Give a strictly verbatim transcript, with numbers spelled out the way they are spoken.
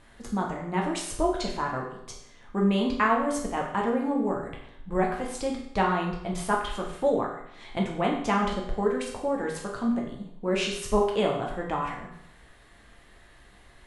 His mother never spoke to Favourite, remained hours without uttering a word, breakfasted, dined, and supped for four, and went down to the porter's quarters for company, where she spoke ill of her daughter.